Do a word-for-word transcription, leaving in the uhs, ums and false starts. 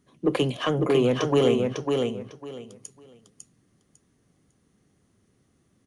looking hungry and willing and willing and willing and willing.